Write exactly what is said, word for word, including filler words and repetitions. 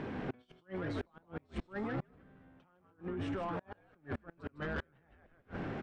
Spring is finally springing. Time for a new straw hat from your friends at American Hat.